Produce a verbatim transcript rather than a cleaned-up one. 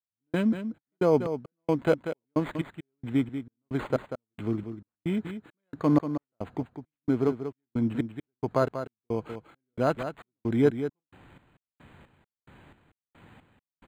Wziął wiązki dwie wystawy dwóch jako nastawków kupimy w roku dwie poparcie do racji,